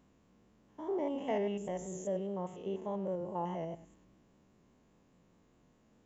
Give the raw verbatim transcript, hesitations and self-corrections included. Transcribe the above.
How many calories does a serving of Apom Berkuah have